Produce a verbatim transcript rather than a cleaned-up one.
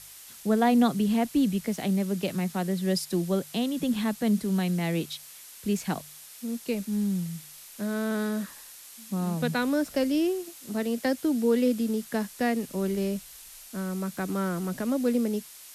Will I not be happy because I never get my father's restu? Will anything happen to my marriage? Please help. Okay. Hmm. Uh, wow. Pertama sekali, wanita tu boleh dinikahkan oleh uh, mahkamah. Mahkamah boleh menik-